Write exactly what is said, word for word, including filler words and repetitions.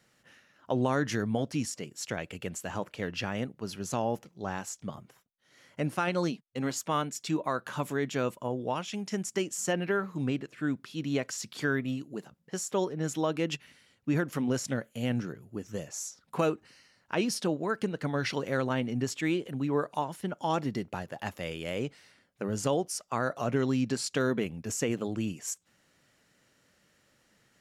A larger multi-state strike against the healthcare giant was resolved last month. And finally, in response to our coverage of a Washington state senator who made it through P D X security with a pistol in his luggage, we heard from listener Andrew with this, quote, I used to work in the commercial airline industry, and we were often audited by the F A A. The results are utterly disturbing, to say the least.